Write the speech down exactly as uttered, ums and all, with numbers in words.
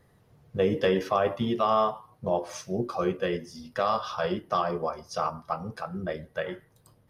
你哋快啲啦!樂府佢哋而家喺大圍站等緊你哋